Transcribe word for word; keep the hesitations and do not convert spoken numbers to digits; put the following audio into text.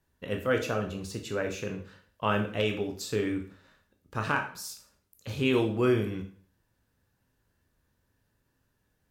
in a very challenging situation, I'm able to perhaps heal wound